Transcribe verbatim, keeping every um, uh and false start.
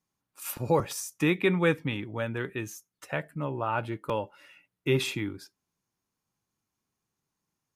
for sticking with me when there is technological issues.